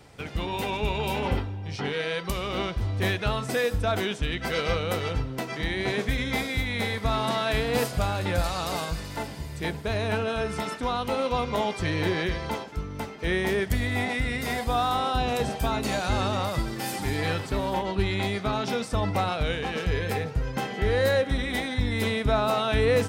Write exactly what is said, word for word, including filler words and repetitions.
J'aime tes danses et ta musique. Et viva España, tes belles histoires remontées. Et viva España, sur ton rivage sans pareil. Et viva España.